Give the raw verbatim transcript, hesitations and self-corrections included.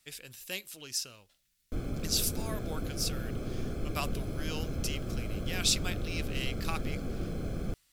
life, and thankfully so, is far more concerned about the real deep cleaning. Yeah, she might leave a copy